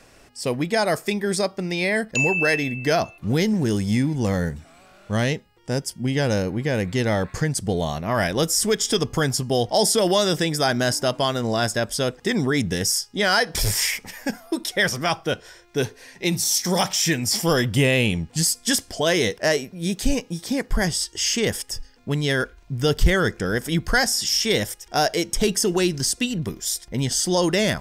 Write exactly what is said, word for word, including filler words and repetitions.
So we got our fingers up in the air and we're ready to go. When will you learn? Right? That's, we gotta, we gotta get our principal on. All right, let's switch to the principal. Also, one of the things that I messed up on in the last episode, didn't read this. Yeah, I, who cares about the, the instructions for a game? Just, just play it. Uh, you can't, you can't press shift when you're the character. If you press shift, uh, it takes away the speed boost and you slow down.